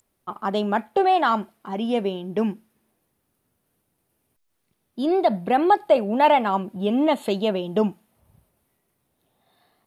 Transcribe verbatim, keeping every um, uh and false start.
அதை மட்டுமே நாம் அறிய வேண்டும். இந்த பிரம்மத்தை உணர நாம் என்ன செய்ய வேண்டும்?